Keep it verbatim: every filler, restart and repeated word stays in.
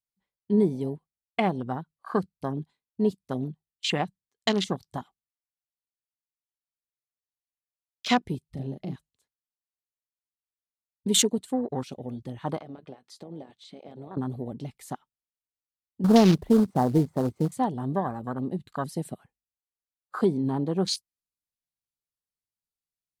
nio, elva, sjutton, nitton, tjugoett eller tjugoåtta. Kapitel ett. Vid tjugotvå års ålder hade Emma Gladstone lärt sig en och annan hård läxa. Drömprinsar visade sig sällan vara vad de utgav sig för. Skinande rust